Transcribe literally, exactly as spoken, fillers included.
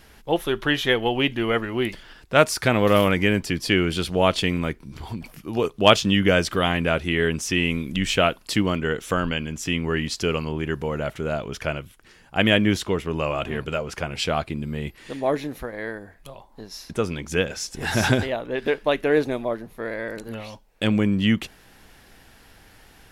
hopefully appreciate what we do every week. That's kind of what I want to get into too, is just watching like watching you guys grind out here and seeing you shot two under at Furman and seeing where you stood on the leaderboard after that was kind of, I mean, I knew scores were low out here, but that was kind of shocking to me. The margin for error oh. is it doesn't exist. yeah, they're, they're, like there is no margin for error. There's, no. And when you